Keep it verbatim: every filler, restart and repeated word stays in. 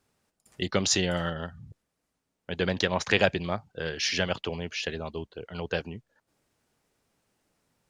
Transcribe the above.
Et comme c'est un, un domaine qui avance très rapidement, euh, je suis jamais retourné, puis je suis allé dans d'autres, une autre avenue.